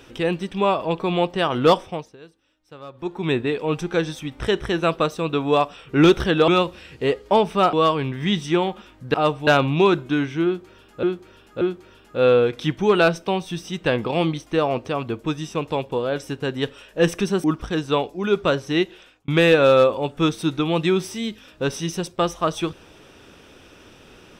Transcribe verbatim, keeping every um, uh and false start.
Ken, dites-moi en commentaire l'heure française. Ça va beaucoup m'aider. En tout cas, je suis très très impatient de voir le trailer et enfin avoir une vision d'un mode de jeu euh, euh, euh, qui pour l'instant suscite un grand mystère en termes de position temporelle, c'est-à-dire est-ce que ça se passe ou le présent ou le passé. Mais euh, on peut se demander aussi euh, si ça se passera sur